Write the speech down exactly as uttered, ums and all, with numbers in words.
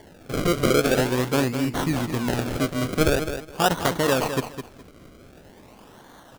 تجربه چیزی که من هر خطری است